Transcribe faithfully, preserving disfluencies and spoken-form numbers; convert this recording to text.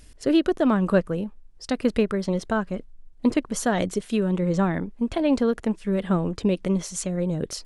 So he put them on quickly, stuck his papers in his pocket, and took besides a few under his arm, intending to look them through at home to make the necessary notes.